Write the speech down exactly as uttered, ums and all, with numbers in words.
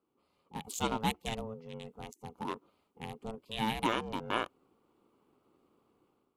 Eh, sono vecchie ruggini queste qua, eh, Turchia e Iran, ma